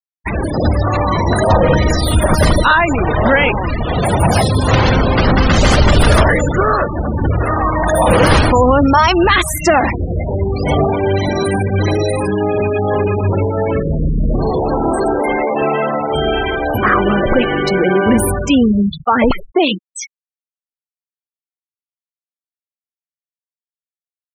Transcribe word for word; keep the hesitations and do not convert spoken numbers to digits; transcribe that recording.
I need a drink. For my master. Our victory was deemed by fate.